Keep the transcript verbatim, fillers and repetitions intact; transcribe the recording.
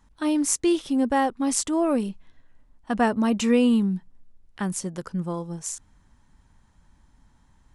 I am speaking about my story, about my dream, answered the convolvulus.